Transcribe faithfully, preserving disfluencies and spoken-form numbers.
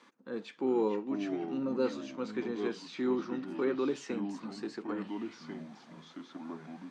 É, tipo, tipo último, uma das últimas que a gente assistiu junto foi Adolescentes, não sei se você conhece. Adolescentes, não sei se você conhece.